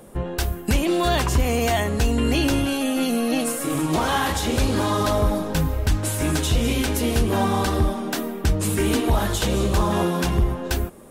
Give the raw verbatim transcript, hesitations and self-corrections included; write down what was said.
nimwache ya nini? Simwachi ngo, simchiti ngo, simwachi ngo.